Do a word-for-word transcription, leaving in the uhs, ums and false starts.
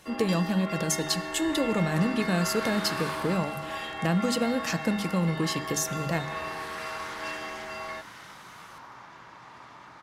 때 영향을 받아서 집중적으로 많은 비가 쏟아지겠고요. 남부지방은 가끔 비가 오는 곳이 있겠습니다.